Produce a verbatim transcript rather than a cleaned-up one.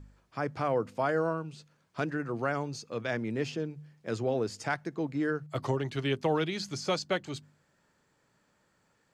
high-powered firearms, hundreds of rounds of ammunition, as well as tactical gear. According to the authorities, the suspect was